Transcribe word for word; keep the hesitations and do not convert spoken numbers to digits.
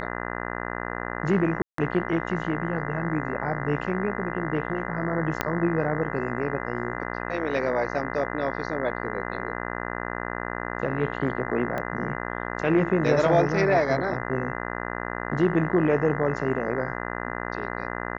जी बिल्कुल, लेकिन एक चीज़ ये भी आप ध्यान दीजिए, आप देखेंगे तो लेकिन देखने का हमारा डिस्काउंट भी बराबर करेंगे, ये बताइए। अच्छा नहीं मिलेगा भाई साहब, हम तो अपने ऑफिस में बैठ के देखेंगे। चलिए ठीक है, कोई बात नहीं। चलिए फिर लेदर जैसा बॉल होगा सही हम आपको रहेगा ना? बताते हैं। जी बिल्कुल, लेदर बॉल सही रहेगा। ठीक है।